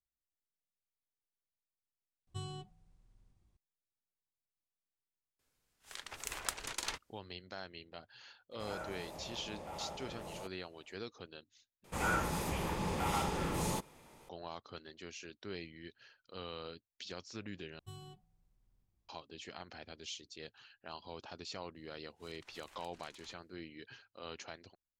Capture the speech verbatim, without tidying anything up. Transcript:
我明白明白，呃，对，其实就像你说的一样，我觉得可能。工啊，可能就是对于呃比较自律的人，好的去安排他的时间，然后他的效率啊也会比较高吧，就相对于呃传统。